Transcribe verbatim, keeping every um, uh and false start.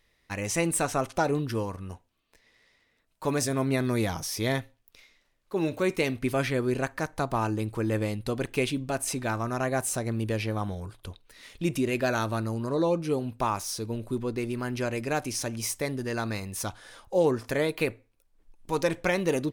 senza saltare un giorno. Come se non mi annoiassi, eh. Comunque ai tempi facevo il raccattapalle in quell'evento perché ci bazzicava una ragazza che mi piaceva molto. Lì ti regalavano un orologio e un pass con cui potevi mangiare gratis agli stand della mensa, oltre che poter prendere tutti